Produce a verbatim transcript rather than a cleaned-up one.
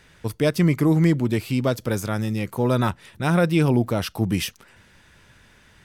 Pod piatimi kruhmi bude chýbať pre zranenie kolena. Nahradí ho Lukáš Kubiš.